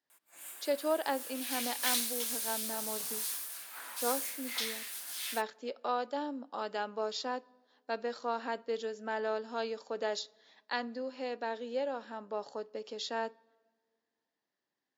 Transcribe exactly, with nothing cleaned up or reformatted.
چطور از این همه انبوه غم نمردی؟ راست میگوید. وقتی آدم آدم باشد و بخواهد به جز ملالهای خودش اندوه بقیه را هم با خود بکشد،